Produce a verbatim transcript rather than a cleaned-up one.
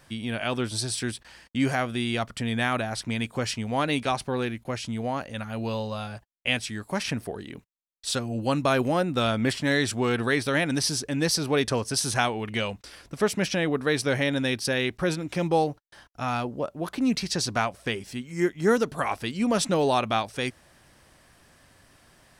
you know, elders and sisters, you have the opportunity now to ask me any question you want, any gospel-related question you want, and I will uh, answer your question for you. So one by one, the missionaries would raise their hand, and this is and this is what he told us. This is how it would go. The first missionary would raise their hand, and they'd say, President Kimball, uh, what what can you teach us about faith? You're, you're the prophet. You must know a lot about faith.